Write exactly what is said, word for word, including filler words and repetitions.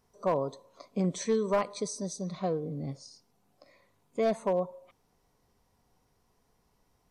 God in true righteousness and holiness. Therefore,